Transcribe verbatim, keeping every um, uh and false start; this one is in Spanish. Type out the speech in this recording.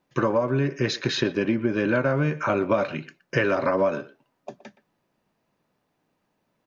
Probable es que se derive del árabe al-barri, el arrabal.